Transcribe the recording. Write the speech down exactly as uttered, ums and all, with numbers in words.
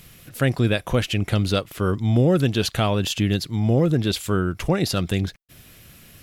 frankly, that question comes up for more than just college students, more than just for twenty-somethings.